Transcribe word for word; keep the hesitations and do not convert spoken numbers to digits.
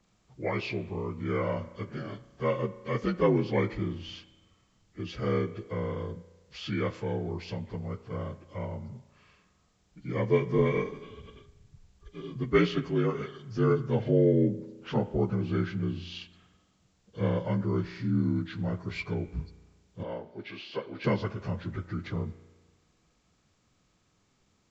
Weisselberg, yeah. I think that, I think that was like his his head uh, C F O or something like that. Um, yeah, the the the basically the whole Trump organization is uh, under a huge microscope, uh, which is which sounds like a contradictory term.